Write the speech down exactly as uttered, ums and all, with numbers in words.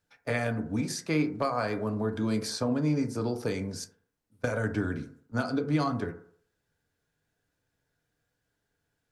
And we skate by when we're doing so many of these little things that are dirty, not beyond dirt.